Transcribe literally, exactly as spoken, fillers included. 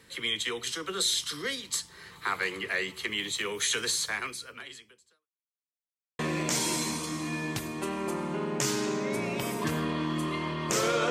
community orchestra, but a street having a community orchestra. This sounds amazing. But Uh